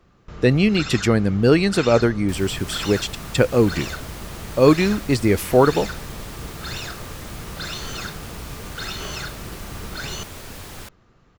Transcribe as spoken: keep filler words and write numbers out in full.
Then you need to join the millions of other users who've switched to Odoo. Odoo is the affordable